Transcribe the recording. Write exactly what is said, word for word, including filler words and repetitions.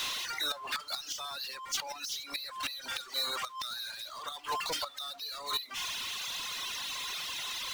लगभग अंदाज है पवन सिंह ने अपने इंटरव्यू में बताया है। और आप लोग को बता दें और